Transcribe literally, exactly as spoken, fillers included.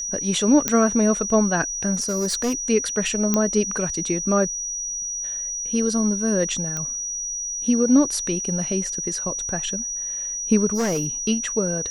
But ye shall not drive me off upon that, and so escape the expression of my deep gratitude. My... He was on the verge now. He would not speak in the haste of his hot passion. He would weigh each word,